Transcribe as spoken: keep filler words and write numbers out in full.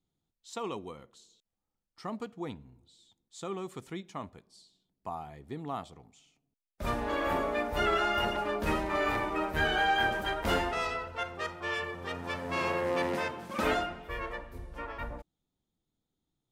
SoloWorks, Trumpet Wings, Solo for Three Trumpets by Wim Lazaroms.